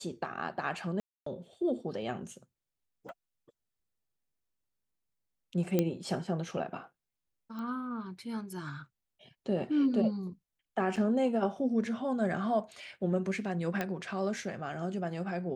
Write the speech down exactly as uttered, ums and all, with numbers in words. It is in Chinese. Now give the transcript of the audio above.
起打打成那种糊糊的样子，你可以想象得出来吧？啊，这样子啊。对对，嗯。打成那个糊糊之后呢，然后我们不是把牛排骨焯了水嘛，然后就把牛排骨